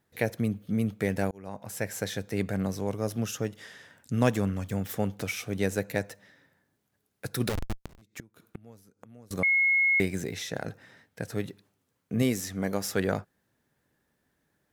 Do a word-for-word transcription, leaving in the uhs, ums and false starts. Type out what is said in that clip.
mint, mint például a, a szex esetében az orgazmus, hogy nagyon-nagyon fontos, hogy ezeket tudatosítsuk moz, mozgalmi végzéssel. Tehát, hogy nézzük meg azt, hogy a